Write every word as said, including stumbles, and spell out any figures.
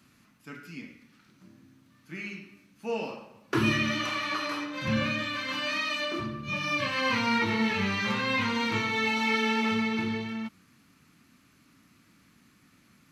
thirteen. Three, four.